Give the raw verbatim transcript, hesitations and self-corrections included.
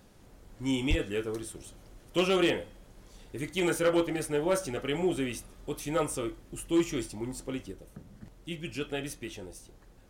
не имея для этого ресурсов. В то же время эффективность работы местной власти напрямую зависит от финансовой устойчивости муниципалитетов, их бюджетной обеспеченности,